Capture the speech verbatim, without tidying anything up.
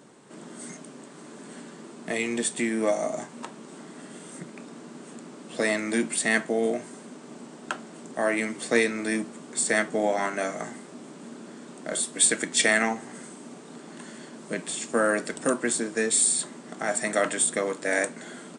And you can just do uh, play in loop sample, or you can play in loop sample on uh, a specific channel, which for the purpose of this, I think I'll just go with that.